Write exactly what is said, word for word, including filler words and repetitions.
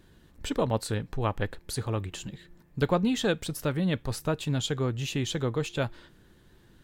przy pomocy pułapek psychologicznych. Dokładniejsze przedstawienie postaci naszego dzisiejszego gościa